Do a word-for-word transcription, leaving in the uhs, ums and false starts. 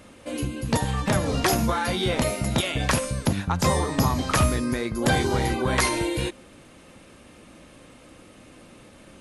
Yeah, I told him I'm coming, make way, way, way.